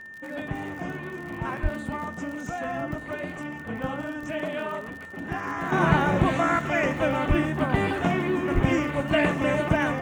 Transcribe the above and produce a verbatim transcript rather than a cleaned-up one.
I just want to celebrate another day of life. Put my faith in the people, the people let me down.